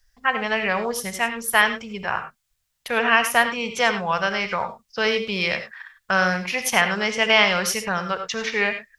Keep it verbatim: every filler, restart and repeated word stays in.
它里面的人物形象是 三 D 的，就是它 三 D 建模的那种，所以比嗯之前的那些恋爱游戏可能都就是